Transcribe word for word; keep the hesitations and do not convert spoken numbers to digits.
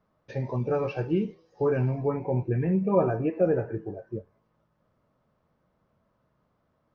encontrados allí fueron un buen complemento a la dieta de la tripulación.